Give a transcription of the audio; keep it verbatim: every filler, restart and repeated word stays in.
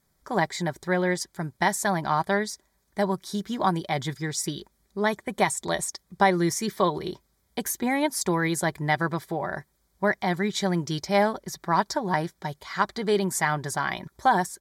collection of thrillers from best-selling authors that will keep you on the edge of your seat, like The Guest List by Lucy Foley. Experience stories like never before, where every chilling detail is brought to life by captivating sound design. Plus,